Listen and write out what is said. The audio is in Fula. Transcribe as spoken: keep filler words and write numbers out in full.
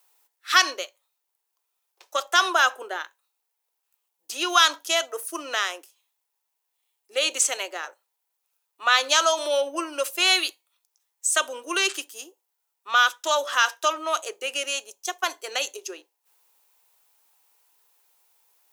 hande ko Tambacounda diwan keddo funnange leydi Sénégal ma nyalomo wul no fewi sabu nguloy kiki ma tow ha tolno e degereji capanɗe nayi e joyi